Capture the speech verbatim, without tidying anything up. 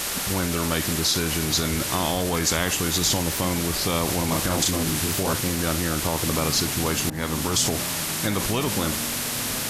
when they're making decisions. And I always actually was just on the phone with uh, one of my councilmen before I came down here and talking about a situation we have in Bristol and the political impact